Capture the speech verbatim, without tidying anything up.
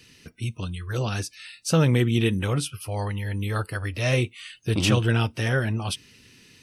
people, and you realize something maybe you didn't notice before when you're in New York every day, the mm-hmm. children out there and